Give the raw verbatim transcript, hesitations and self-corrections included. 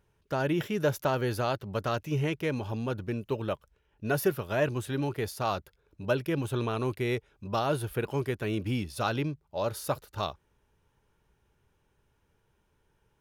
تاریخی دستاویزات بتاتی ہیں کہ محمد بن تغلق نہ صرف غیر مسلموں کے ساتھ بلکہ مسلمانوں کے بعض فرقوں کے تئیں بھی ظالم اور سخت تھا۔